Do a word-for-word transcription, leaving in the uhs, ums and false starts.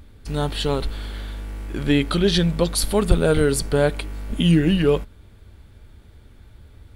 Snapshot the collision box for the letters back. Yeah, yeah.